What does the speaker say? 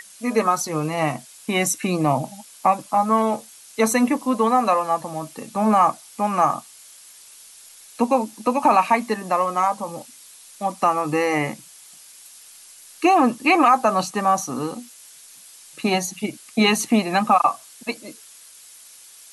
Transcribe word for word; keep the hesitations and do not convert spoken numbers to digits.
出てますよね。ピーエスピー の。あ、あの、野戦曲どうなんだろうなと思って。どんな、どんな、どこ、どこから入ってるんだろうなと思ったので、ゲーム、ゲームあったの知ってます？ ピーエスピー、ピーエスピー でなんか、